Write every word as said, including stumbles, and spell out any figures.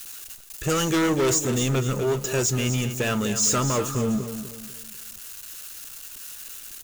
Pillinger was the name of an old Tasmanian family, some of whom